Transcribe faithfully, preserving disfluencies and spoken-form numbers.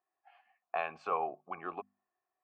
And so when you're looking